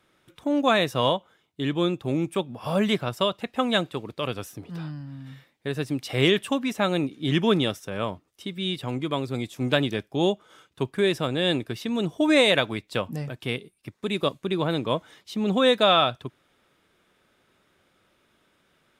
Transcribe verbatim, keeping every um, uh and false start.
통과해서 일본 동쪽 멀리 가서 태평양 쪽으로 떨어졌습니다. 음. 그래서 지금 제일 초비상은 일본이었어요. 티비 정규 방송이 중단이 됐고 도쿄에서는 그 신문 호회라고 있죠. 네. 이렇게, 이렇게 뿌리고 뿌리고 하는 거 신문 호회가 도...